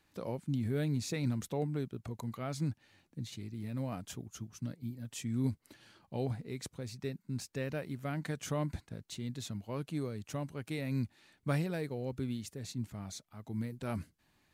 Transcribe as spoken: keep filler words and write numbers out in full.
Der offentlige høring i sagen om stormløbet på kongressen den sjette januar to tusind og enogtyve. Og ekspræsidentens datter Ivanka Trump, der tjente som rådgiver i Trump-regeringen, var heller ikke overbevist af sin fars argumenter.